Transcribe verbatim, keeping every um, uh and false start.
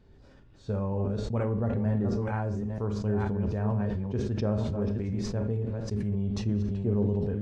So what I would recommend is as the first layer is going down, just adjust with baby stepping if you need to, to give it a little bit